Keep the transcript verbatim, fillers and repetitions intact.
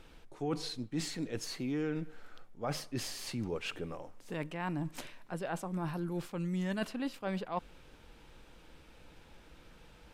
kurz ein bisschen erzählen, was ist Sea-Watch genau? Sehr gerne. Also erst auch mal Hallo von mir natürlich, ich freue mich auch.